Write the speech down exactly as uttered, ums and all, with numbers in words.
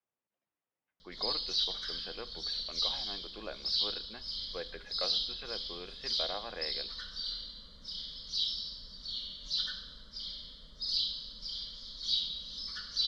Kui korduskohtlemise lõpuks on kahe mängu tulemus võrdne, võetakse kasutusele võõrsil värava reegel.